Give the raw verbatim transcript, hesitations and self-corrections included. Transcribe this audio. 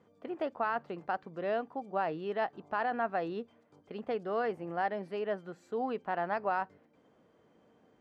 trinta e quatro em Pato Branco, Guaíra e Paranavaí, trinta e dois em Laranjeiras do Sul e Paranaguá,